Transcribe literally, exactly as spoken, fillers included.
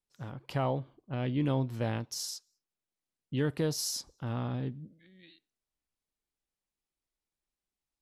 uh, Cal, uh, you know that Yurkus, uh,